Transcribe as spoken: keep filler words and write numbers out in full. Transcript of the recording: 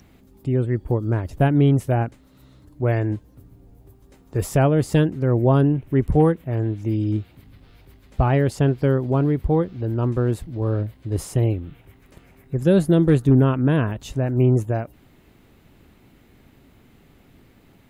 deals report match. That means that when the seller sent their one report and the buyer sent their one report, the numbers were the same. If those numbers do not match, that means that